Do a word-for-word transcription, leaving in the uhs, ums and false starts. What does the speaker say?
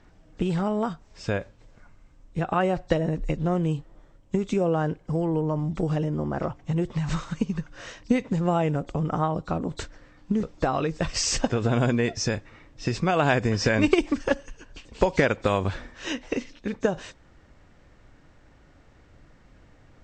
pihalla se... ja ajattelen, että, että no niin, nyt jollain hullulla on mun puhelinnumero ja nyt ne, vaino, nyt ne vainot on alkanut. Nyt tää oli tässä. Tota no, niin se, siis mä lähetin sen niin. Pokertov. Nyt tää...